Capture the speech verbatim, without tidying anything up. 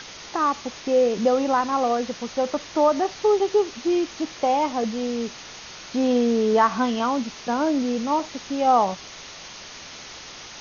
Tá, porque de eu ir lá na loja, porque eu tô toda suja de, de, de terra, de, de arranhão, de sangue. Nossa, aqui, ó.